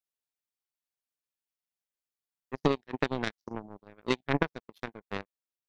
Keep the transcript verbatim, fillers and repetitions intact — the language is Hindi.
जैसे एक घंटे में मैक्सिमम हो जाएगा, एक घंटा सफिशिएंट होता है।